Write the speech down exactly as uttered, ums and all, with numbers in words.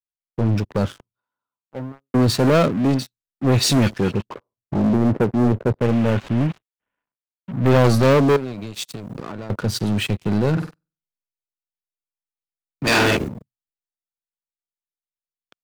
boncuklar. Onlar mesela biz resim yapıyorduk. Yani benim toplumda tasarım dersimiz biraz daha böyle geçti, alakasız bir şekilde. Yani